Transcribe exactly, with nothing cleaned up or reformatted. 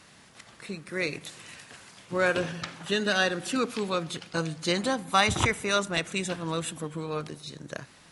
Okay, great. We're at agenda item two, approval of, of agenda. Vice Chair Fields, may I please have a motion for approval of the agenda?